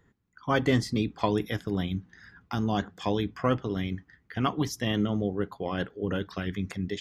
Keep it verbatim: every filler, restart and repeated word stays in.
High-density polyethylene, unlike polypropylene, cannot withstand normal required autoclaving conditions.